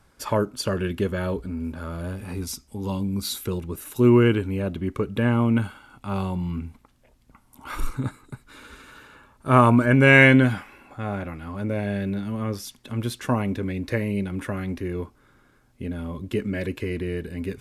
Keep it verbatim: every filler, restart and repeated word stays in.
his heart started to give out, and uh, his lungs filled with fluid, and he had to be put down. Um, um, and then, uh, I don't know, and then I was, I'm just trying to maintain, I'm trying to, you know, get medicated and get